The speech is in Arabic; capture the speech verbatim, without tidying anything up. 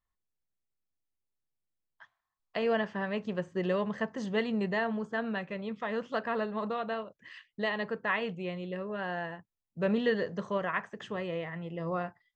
ايوه انا فهماكي، بس اللي هو ما خدتش بالي ان ده مسمى كان ينفع يطلق على الموضوع ده. لا انا كنت عادي يعني اللي هو بميل للادخار عكسك شويه، يعني اللي هو